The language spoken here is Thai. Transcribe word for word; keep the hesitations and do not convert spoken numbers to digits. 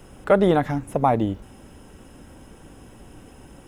ก็ดีนะคะสบายดี